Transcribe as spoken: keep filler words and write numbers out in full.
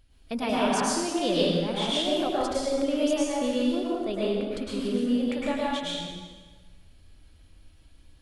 And I ask you again, naturally and obstinately as I feel you think, to give me introduction.